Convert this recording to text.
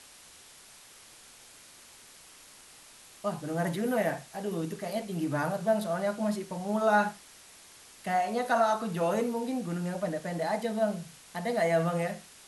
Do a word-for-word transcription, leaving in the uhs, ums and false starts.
Wah, Gunung Arjuno ya? Aduh, itu kayaknya tinggi banget bang, soalnya aku masih pemula. Kayaknya kalau aku join mungkin gunung yang pendek-pendek aja bang. Ada nggak ya bang ya?